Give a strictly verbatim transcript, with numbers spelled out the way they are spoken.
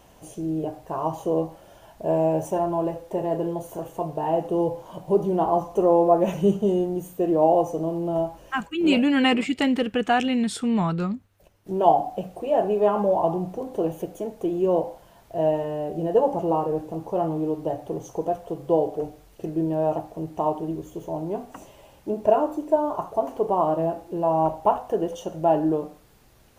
sì, a caso, eh, se erano lettere del nostro alfabeto o di un altro magari misterioso, non... Ah, quindi lui non è riuscito a interpretarli in nessun modo? No, e qui arriviamo ad un punto che effettivamente io eh, gliene devo parlare perché ancora non gliel'ho detto, l'ho scoperto dopo che lui mi aveva raccontato di questo sogno. In pratica, a quanto pare, la parte del cervello